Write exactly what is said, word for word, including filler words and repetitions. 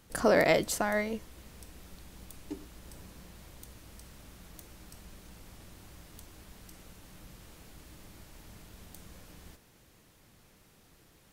color edge, sorry.